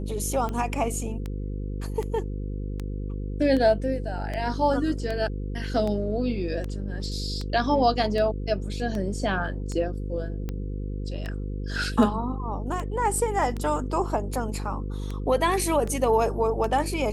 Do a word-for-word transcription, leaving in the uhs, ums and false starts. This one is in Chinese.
只希望他开心。对的对的，然后就觉得很无语，真的是。然后我感觉我也不是很想结婚这样。哦，那那现在就都很正常。我当时我记得我我我当时也